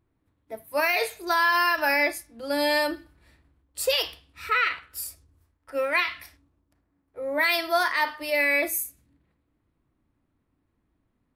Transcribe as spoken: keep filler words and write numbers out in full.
The first flowers bloom. Chick hatch. Crack. Rainbow appears.